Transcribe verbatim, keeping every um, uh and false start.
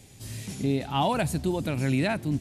Eh, ahora se tuvo otra realidad, un